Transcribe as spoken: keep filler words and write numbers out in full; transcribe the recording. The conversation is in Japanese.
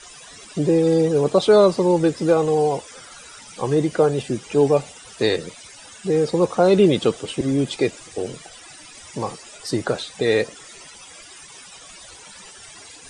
で、私はその別であの、アメリカに出張があって、で、その帰りにちょっと周遊チケットを、まあ、追加して、